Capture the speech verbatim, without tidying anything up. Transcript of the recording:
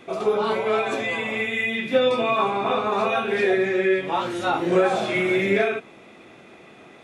Jamale